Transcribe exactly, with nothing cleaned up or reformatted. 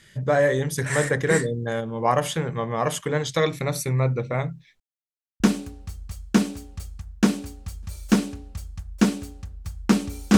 بقى يمسك مادة كده، لأن ما بعرفش ما بعرفش كلنا نشتغل في نفس المادة، فاهم؟